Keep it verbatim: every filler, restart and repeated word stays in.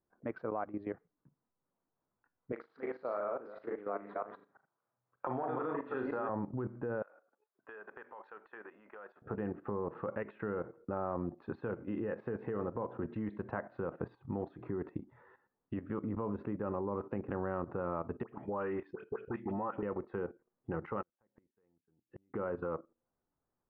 Makes it a lot easier. Makes, makes uh, the security a lot easier. And one of the features um, with the, the the Bitbox O two that you guys have put in for for extra um, to serve, yeah, it says here on the box, reduced attack surface, more security. You've you've obviously done a lot of thinking around uh, the different ways that people might be able to, you know, try and protect these things. And you guys are